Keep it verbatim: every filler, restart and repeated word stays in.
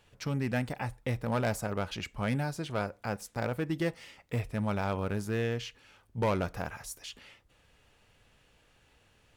چون دیدن که احتمال اثر بخشیش پایین هستش و از طرف دیگه احتمال عوارضش بالاتر هستش.